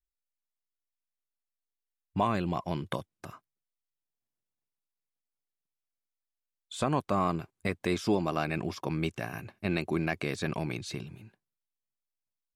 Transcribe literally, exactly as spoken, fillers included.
Maailma on totta. Sanotaan, ettei suomalainen usko mitään ennen kuin näkee sen omin silmin.